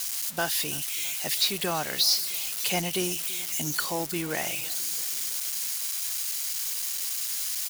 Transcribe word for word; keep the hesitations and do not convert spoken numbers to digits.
Buffy have two daughters, Kennedy and Colby Ray.